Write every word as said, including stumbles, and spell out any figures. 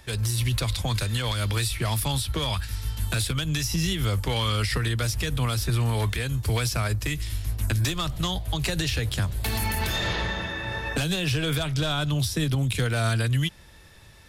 À dix-huit heures trente à Niort et à Bressuire. Enfin en sport, la semaine décisive pour Cholet Basket dont la saison européenne pourrait s'arrêter dès maintenant en cas d'échec. La neige et le verglas annoncés donc la, la nuit.